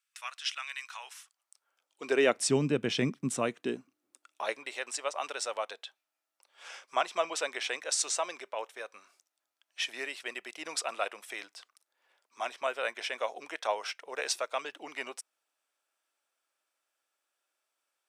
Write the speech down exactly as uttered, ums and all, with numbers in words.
Warteschlangen in Kauf. Und die Reaktion der Beschenkten zeigte, eigentlich hätten sie was anderes erwartet. Manchmal muss ein Geschenk erst zusammengebaut werden. Schwierig, wenn die Bedienungsanleitung fehlt. Manchmal wird ein Geschenk auch umgetauscht oder es vergammelt ungenutzt.